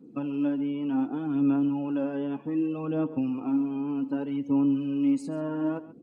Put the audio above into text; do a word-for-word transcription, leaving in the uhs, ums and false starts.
الذين آمنوا لا يحل لكم أن ترثوا النساء